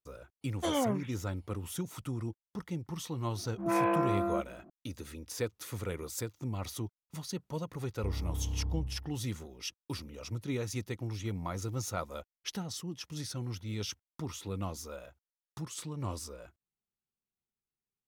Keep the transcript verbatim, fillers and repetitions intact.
Inovação e design para o seu futuro, porque em Porcelanosa o futuro é agora. E de vinte e sete de fevereiro a sete de março, você pode aproveitar os nossos descontos exclusivos. Os melhores materiais e a tecnologia mais avançada está à sua disposição nos dias Porcelanosa. Porcelanosa.